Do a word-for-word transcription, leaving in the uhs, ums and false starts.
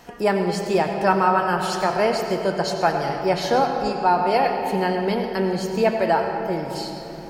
i amnistia. Clamaven als carrers de tot Espanya i això hi va haver finalment amnistia per a ells.